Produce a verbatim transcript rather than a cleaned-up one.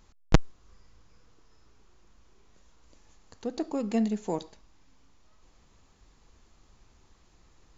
кто такой генри форд